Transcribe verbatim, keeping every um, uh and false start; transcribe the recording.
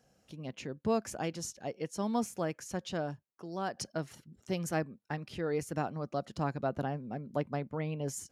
looking at your books, I just, I, it's almost like such a glut of things I'm I'm curious about and would love to talk about that I'm I'm like my brain is